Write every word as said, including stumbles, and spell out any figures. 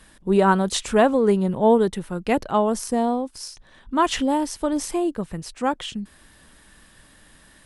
We are not traveling in order to forget ourselves, much less for the sake of instruction.